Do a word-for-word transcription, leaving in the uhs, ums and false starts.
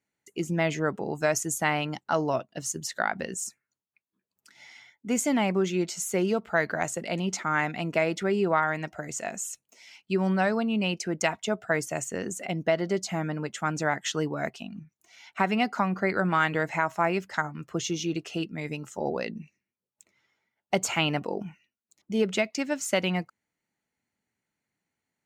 is measurable versus saying a lot of subscribers. This enables you to see your progress at any time and gauge where you are in the process. You will know when you need to adapt your processes and better determine which ones are actually working. Having a concrete reminder of how far you've come pushes you to keep moving forward. Attainable. The objective of setting a